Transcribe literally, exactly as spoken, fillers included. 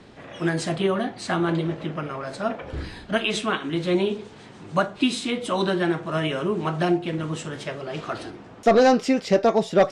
उनासाठी वटा सामान्यमा त्रिपन्न वटा छ र यसमा हामीले चाहिँ नि बत्तीस सय चौध जना प्रहरीहरू मतदान केन्द्रको सुरक्षाको लागि खट्छन्। संवेदनशील क्षेत्रको सुरक्षा